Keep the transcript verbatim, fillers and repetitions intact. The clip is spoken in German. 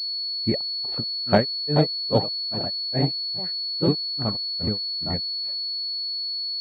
Die Art von Schreibweise ist auch bei Einstein so genannt.